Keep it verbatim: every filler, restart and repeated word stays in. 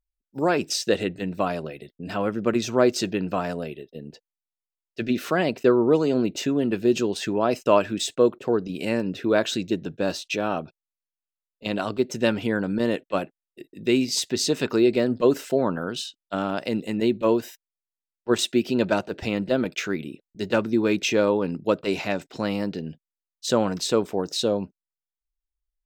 rights that had been violated and how everybody's rights had been violated. And to be frank, there were really only two individuals who I thought who spoke toward the end who actually did the best job. And I'll get to them here in a minute, but they specifically, again, both foreigners, uh, and, and they both were speaking about the pandemic treaty, the W H O and what they have planned and so on and so forth. So